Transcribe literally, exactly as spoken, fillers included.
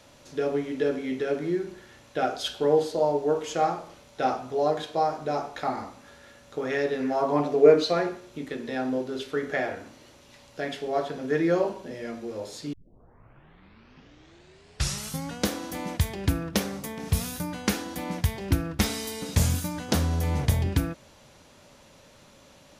w w w dot scroll saw workshop dot blogspot dot com. Go ahead and log on to the website. You can download this free pattern. Thanks for watching the video, and we'll see you.